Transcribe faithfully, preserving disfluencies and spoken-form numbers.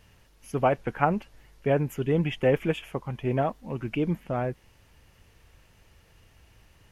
Soweit bekannt, werden zudem die Stellfläche für Container und ggf.